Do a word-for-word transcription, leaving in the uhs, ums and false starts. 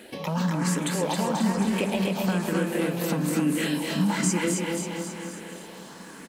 Allows the torch to get any further removed from the massive